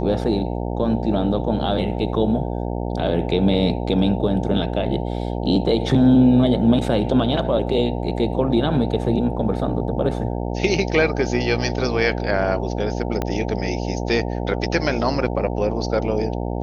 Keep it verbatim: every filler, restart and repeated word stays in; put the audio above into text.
Voy a seguir continuando con a ver qué como, a ver qué me, qué me encuentro en la calle. Y te echo un, un mensajito mañana para ver qué, qué, qué coordinamos y qué seguimos conversando, ¿te parece? Sí, claro que sí. Yo mientras voy a, a buscar este platillo que me dijiste, repíteme el nombre para poder buscarlo bien.